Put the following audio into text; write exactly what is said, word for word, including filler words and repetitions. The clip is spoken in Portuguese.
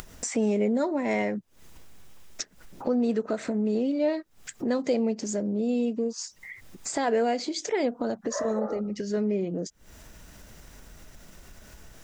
Assim, ele não é unido com a família, não tem muitos amigos, sabe? Eu acho estranho quando a pessoa não tem muitos amigos.